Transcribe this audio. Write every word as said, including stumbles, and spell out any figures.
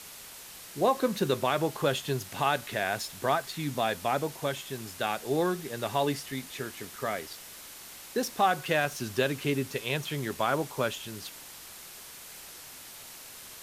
Welcome to the Bible Questions podcast, brought to you by Bible Questions dot org and the Holly Street Church of Christ. This podcast is dedicated to answering your Bible questions